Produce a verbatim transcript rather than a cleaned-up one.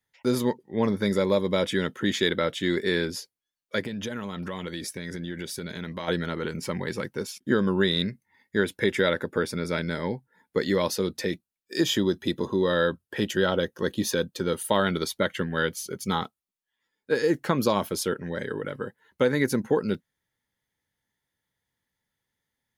This is one of the things I love about you and appreciate about you is, like, in general, I'm drawn to these things, and you're just an, an embodiment of it in some ways like this. You're a Marine. You're as patriotic a person as I know, but you also take issue with people who are patriotic, like you said, to the far end of the spectrum where it's it's not, it comes off a certain way or whatever. But I think it's important to